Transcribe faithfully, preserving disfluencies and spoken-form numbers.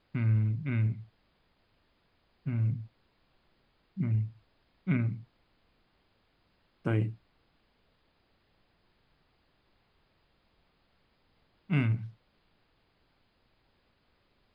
嗯嗯嗯嗯嗯，对，嗯